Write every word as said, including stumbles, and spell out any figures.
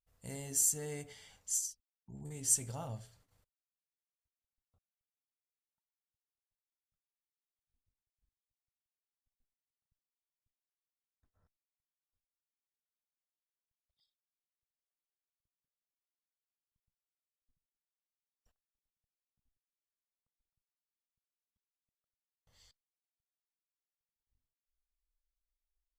Et c'est, c'est- oui, c'est grave.